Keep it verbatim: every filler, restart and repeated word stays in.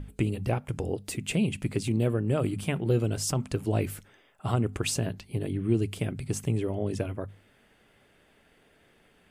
being adaptable to change, because you never know. You can't live an assumptive life one hundred percent. You know, you really can't, because things are always out of our